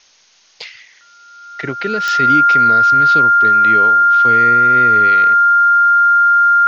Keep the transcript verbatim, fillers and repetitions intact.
Creo que la serie que más me sorprendió fue